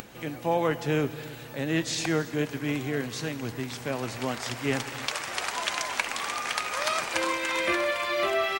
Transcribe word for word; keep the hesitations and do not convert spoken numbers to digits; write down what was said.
Looking forward to, and it's sure good to be here and sing with these fellas once again.